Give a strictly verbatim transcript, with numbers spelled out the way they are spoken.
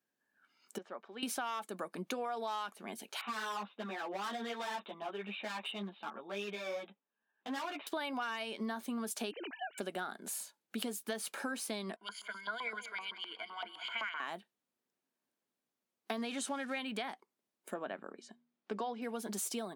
to throw police off, the broken door lock, the ransacked house, the marijuana they left, another distraction that's not related. And that would explain why nothing was taken for the guns. Because this person was familiar with Randy and what he had, and they just wanted Randy dead for whatever reason. The goal here wasn't to steal anything.